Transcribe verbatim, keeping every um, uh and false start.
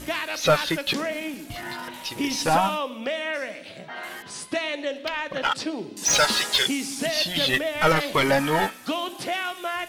Ça fait que ça, ça fait que ici j'ai à la fois l'anneau